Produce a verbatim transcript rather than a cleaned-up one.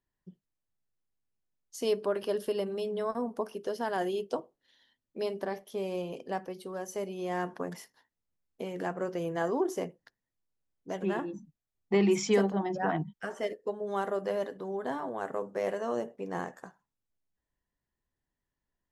Sí, porque el filet mignon es un poquito saladito, mientras que la pechuga sería pues eh, la proteína dulce, ¿verdad? Sí, Se delicioso me podría suena. hacer como un arroz de verdura, un arroz verde o de espinaca.